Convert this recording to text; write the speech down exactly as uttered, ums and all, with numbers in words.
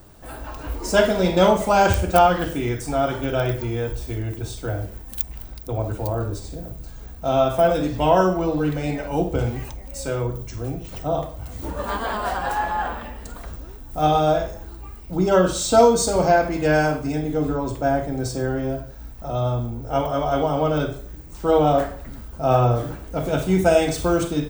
Secondly, no flash photography. It's not a good idea to distract the wonderful artists here. Uh, finally, the bar will remain open, so drink up. Uh, we are so, so happy to have the Indigo Girls back in this area. Um, I, I, I want to throw out uh, a, a few thanks. First, it,